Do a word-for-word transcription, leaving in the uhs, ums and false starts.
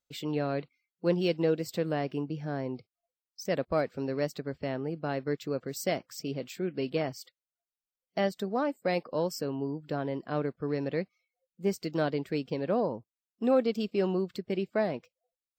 yard when he had noticed her lagging behind. Set apart from the rest of her family by virtue of her sex, he had shrewdly guessed. As to why Frank also moved on an outer perimeter, this did not intrigue him at all, nor did he feel moved to pity Frank.